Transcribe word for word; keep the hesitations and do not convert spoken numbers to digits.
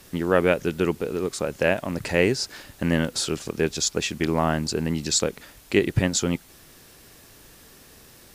You rub out the little bit that looks like that on the K's, and then it's sort of they're just they should be lines, and then you just like get your pencil and you